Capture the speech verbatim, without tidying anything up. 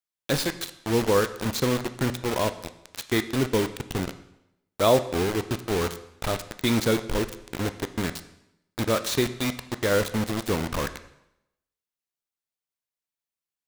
Essex, Robarts, and some of the principal officers escaped in a boat to Plymouth. Balfour, with his force, passed the king's outposts in the thick mist, and got safely to the garrisons of his own party.